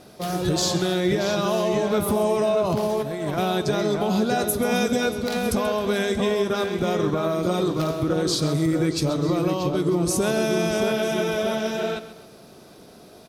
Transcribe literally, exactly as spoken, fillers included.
تشنه آب فرات عجل مهلت بده تا بگیرم در بغل قبر شهید کربلا. بگو حسین